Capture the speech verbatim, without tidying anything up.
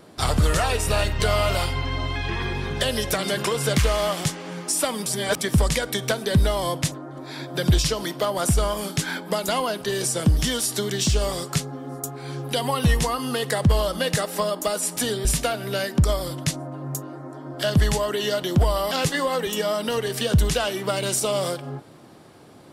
I could rise like dollar. Anytime I close the door, something that you forget to turn the knob. Them they show me power song, but nowadays I'm used to the shock. Them only one make a ball, make a fall, but still stand like God. Every warrior they war, every warrior know they fear to die by the sword.